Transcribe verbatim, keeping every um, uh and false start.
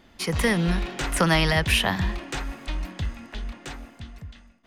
się tym, co najlepsze.